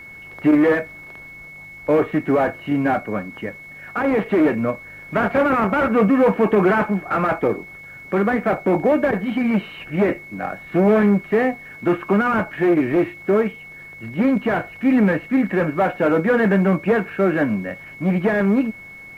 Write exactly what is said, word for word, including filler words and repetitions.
Tyle o sytuacji na prącie. A jeszcze jedno. Warszawa ma bardzo dużo fotografów amatorów. Proszę Państwa, pogoda dzisiaj jest świetna. Słońce, doskonała przejrzystość. Zdjęcia z filmem, z filtrem zwłaszcza robione będą pierwszorzędne. Nie widziałem nigdy